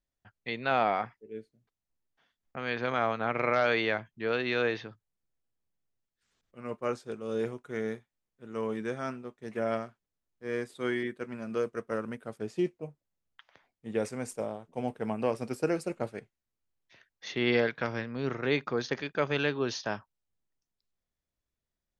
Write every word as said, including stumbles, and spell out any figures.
Y nada, por eso. a mí eso me da una rabia. Yo odio eso. Bueno, parce, lo dejo que lo voy dejando, que ya eh, estoy terminando de preparar mi cafecito y ya se me está como quemando bastante. ¿A usted le gusta el café? Sí, el café es muy rico. ¿Este qué café le gusta?